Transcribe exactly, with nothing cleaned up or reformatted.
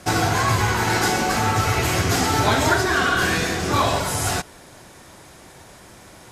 One more time.